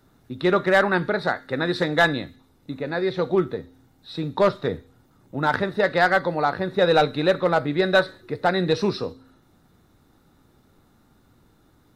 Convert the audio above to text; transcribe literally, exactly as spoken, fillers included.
y quiero crear una empresa, que nadie se engañe y que nadie se oculte, sin coste, una agencia que haga como la agencia del alquiler con las viviendas que están en desuso.